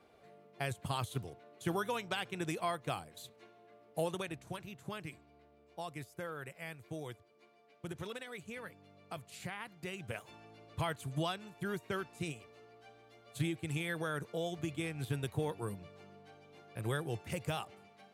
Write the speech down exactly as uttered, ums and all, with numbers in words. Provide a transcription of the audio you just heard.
as possible. So we're going back into the archives all the way to twenty twenty, August third and fourth, for the preliminary hearing of Chad Daybell, parts one through thirteen. So you can hear where it all begins in the courtroom and where it will pick up